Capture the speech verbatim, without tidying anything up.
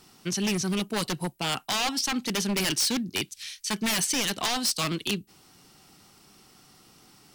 så linsen håller på att typ hoppa av samtidigt som det är helt suddigt. Så att när jag ser ett avstånd i